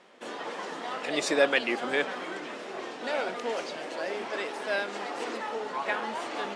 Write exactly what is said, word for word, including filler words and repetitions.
Can you see their menu from here? No, unfortunately, but it's um, something called Gamston